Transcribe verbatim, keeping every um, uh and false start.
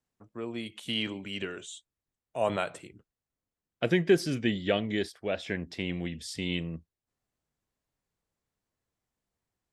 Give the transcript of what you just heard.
really key leaders on that team. I think this is the youngest Western team we've seen